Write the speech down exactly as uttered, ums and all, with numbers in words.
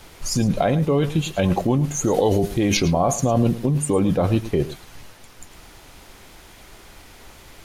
sind eindeutig ein Grund für europäische Maßnahmen und Solidarität.